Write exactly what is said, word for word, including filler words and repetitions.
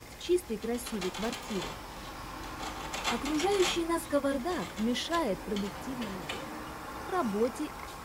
в чистой красивой квартире. Окружающий нас кавардак мешает продуктивной работе